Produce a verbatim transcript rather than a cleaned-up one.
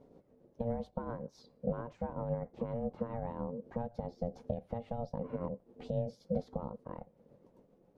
In response, Matra owner Ken Tyrell protested to the officials and had Pease disqualified.